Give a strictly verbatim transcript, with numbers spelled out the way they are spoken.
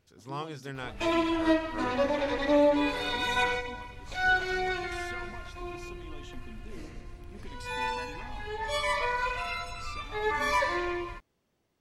As long as they're not getting hurt.